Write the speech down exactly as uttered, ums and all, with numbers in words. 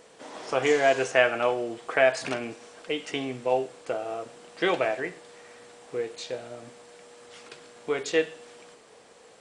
So here I just have an old Craftsman eighteen volt uh, drill battery, which um, which it